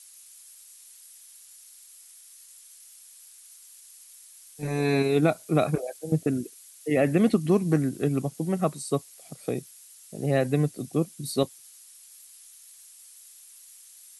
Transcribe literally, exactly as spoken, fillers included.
آه لا لا، هي قدمت ال... هي قدمت الدور بال... اللي مطلوب منها بالظبط حرفيا. يعني هي قدمت الدور بالظبط.